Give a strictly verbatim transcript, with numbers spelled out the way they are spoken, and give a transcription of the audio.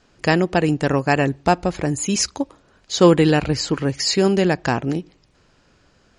Vaticano para interrogar al Papa Francisco sobre la resurrección de la carne.